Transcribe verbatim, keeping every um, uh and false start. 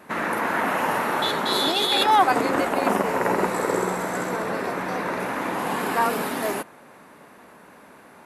Ini mo. Pag-independent.